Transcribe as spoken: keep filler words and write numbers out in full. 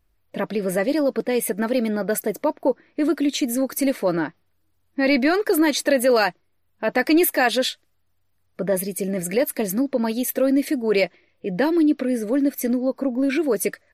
Торопливо заверила, пытаясь одновременно достать папку и выключить звук телефона. «Ребенка, значит, родила? А так и не скажешь». Подозрительный взгляд скользнул по моей стройной фигуре, и дама непроизвольно втянула круглый животик,